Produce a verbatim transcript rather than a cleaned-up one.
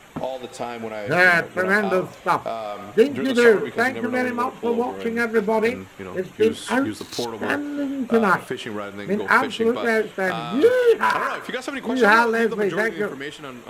all the time when I. Yeah, you know, tremendous out, stuff. Um, Thank you, do. Thank you very much for watching, everybody. And, you know, it's been use, use the outstanding tonight. Uh, fishing rather than go fishing. But, uh, I don't know if you guys have any questions. Leave the majority of the information on.